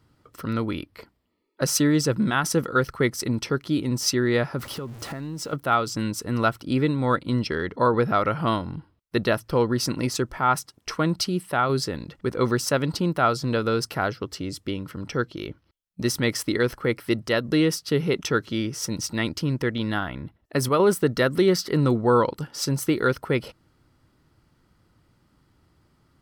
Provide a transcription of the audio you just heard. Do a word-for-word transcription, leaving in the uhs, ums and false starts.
from the week. A series of massive earthquakes in Turkey and Syria have killed tens of thousands and left even more injured or without a home. The death toll recently surpassed twenty thousand, with over seventeen thousand of those casualties being from Turkey. This makes the earthquake the deadliest to hit Turkey since nineteen thirty-nine, as well as the deadliest in the world since the earthquake